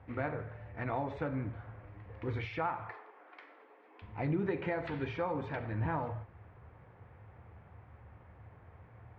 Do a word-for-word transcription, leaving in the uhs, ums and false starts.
better. And all of a sudden, it was a shock. I knew they canceled the shows, Heaven and Hell.